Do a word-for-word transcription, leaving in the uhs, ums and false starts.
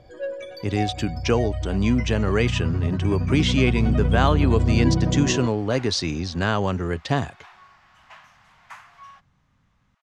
It is to jolt a new generation into appreciating the value of the institutional legacies now under attack.